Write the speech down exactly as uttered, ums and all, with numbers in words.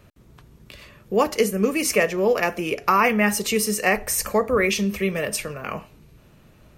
What is the movie schedule at the I Massachusetts X Corporation three minutes from now?